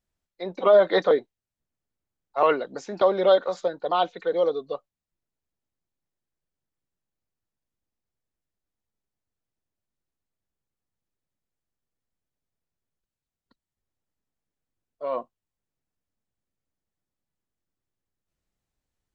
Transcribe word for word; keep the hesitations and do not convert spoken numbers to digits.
انت رايك ايه طيب؟ هقول لك، بس انت قول لي رايك، اصلا انت مع الفكره دي ولا ضدها؟ اه.